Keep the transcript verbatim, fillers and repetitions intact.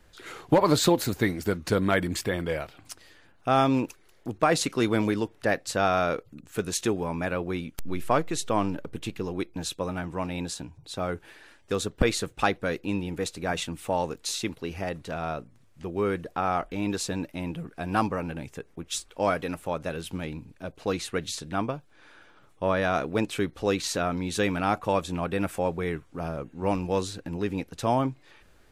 What were the sorts of things that uh, made him stand out? Um, well, basically, when we looked at, uh, for the Stillwell matter, we, we focused on a particular witness by the name of Ron Anderson. So there was a piece of paper in the investigation file that simply had uh, the word R. Anderson and a, a number underneath it, which I identified that as being a police registered number. I uh, went through police uh, museum and archives and identified where uh, Ron was and living at the time.